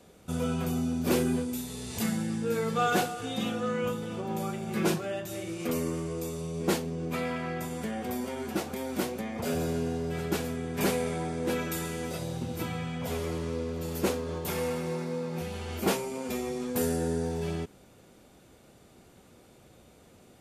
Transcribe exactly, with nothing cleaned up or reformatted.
There might be room for you and me.